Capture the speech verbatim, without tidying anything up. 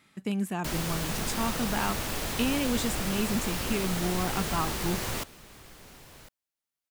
the things that I've been wanting to talk about, and it was just amazing to hear more about both